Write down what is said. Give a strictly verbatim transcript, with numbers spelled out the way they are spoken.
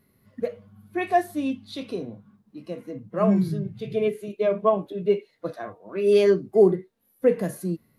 The fricassee chicken, you can say brown mm. soup chicken, you see they're brown today, but a real good fricassee